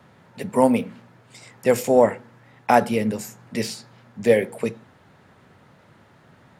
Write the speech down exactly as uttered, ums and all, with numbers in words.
the bromine. Therefore, at the end of this very quick